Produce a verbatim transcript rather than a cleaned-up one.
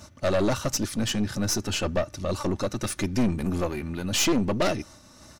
על הלחץ לפני שנכנסת השבת ועל חלוקת התפקידים בין גברים לנשים בבית.